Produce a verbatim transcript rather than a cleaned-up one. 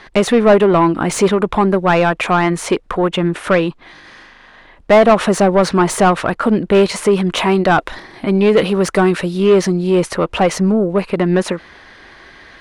As we rode along, I settled upon the way I'd try and set poor Jim free. Bad off as I was myself, I couldn't bear to see him chained up, and knew that he was going for years and years to a place more wicked and miserable.